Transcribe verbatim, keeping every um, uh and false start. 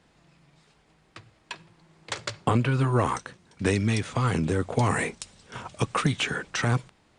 Under the rock, they may find their quarry, a creature trapped